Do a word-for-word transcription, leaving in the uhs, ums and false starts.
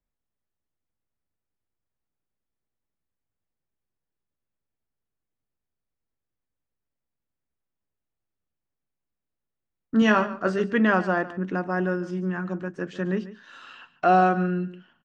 Ja, also ich bin ja seit mittlerweile sieben Jahren komplett selbstständig. Ähm,